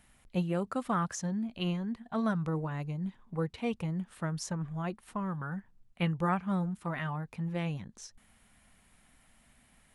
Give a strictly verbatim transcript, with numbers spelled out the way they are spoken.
A yoke of oxen and a lumber wagon were taken from some white farmer and brought home for our conveyance.